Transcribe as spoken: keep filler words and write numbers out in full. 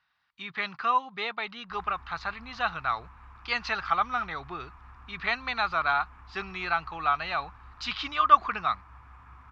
इभेन्टखौ बेबायदि गोब्राब थासारिनि जाहोनाव केनसेल खालामनांनायावबो इभेन्ट मेनेजारआ जोंनि रांखौ लानायाव थिखिनियाव दावखोदों आं।